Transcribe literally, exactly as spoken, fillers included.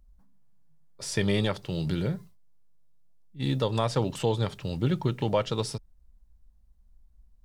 семейни автомобили и да внася луксозни автомобили, които обаче да са